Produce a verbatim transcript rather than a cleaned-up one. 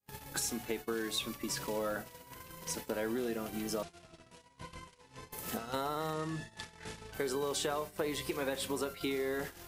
some papers from Peace Corps, stuff that I really don't use all. Um, here's a little shelf. I usually keep my vegetables up here.